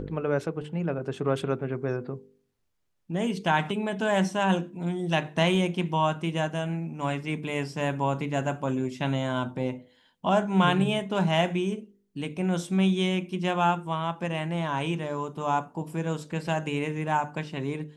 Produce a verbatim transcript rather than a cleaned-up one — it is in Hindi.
मतलब ऐसा कुछ नहीं लगा था शुरुआत शुरुआत में जब गए थे तो? नहीं, स्टार्टिंग में तो ऐसा हल- लगता ही है कि बहुत ही ज्यादा नॉइजी प्लेस है, बहुत ही ज्यादा पोल्यूशन है यहाँ पे। और हम्म। मानिए तो है भी, लेकिन उसमें ये है कि जब आप वहाँ पे रहने आ ही रहे हो तो आपको फिर उसके साथ धीरे धीरे आपका शरीर